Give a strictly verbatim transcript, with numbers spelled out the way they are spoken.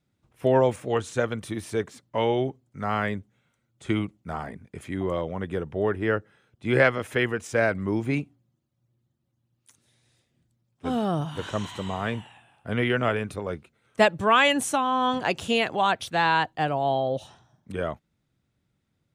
four oh four, seven two six, oh nine two nine. If you uh, want to get aboard here. Do you have a favorite sad movie that, oh. that comes to mind? I know you're not into like that Brian song. I can't watch that at all. Yeah.